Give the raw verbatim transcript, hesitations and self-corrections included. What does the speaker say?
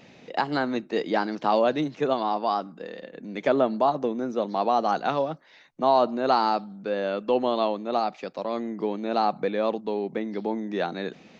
احنا مت... يعني متعودين كده مع بعض، آه، نكلم بعض وننزل مع بعض على القهوة، نقعد نلعب آه، دومنة ونلعب شطرنج ونلعب بلياردو وبينج بونج يعني.